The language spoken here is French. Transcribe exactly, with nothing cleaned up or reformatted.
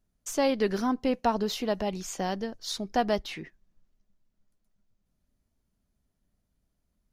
essayent de grimper par-dessus la palissade sont abattus.